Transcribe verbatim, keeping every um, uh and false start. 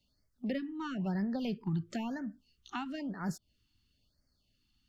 பிரம்மா வரங்களை கொடுத்தாலும் அவன்